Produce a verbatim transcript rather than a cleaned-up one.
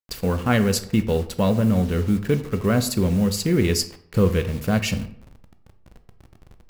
for high-risk people twelve and older who could progress to a more serious COVID infection.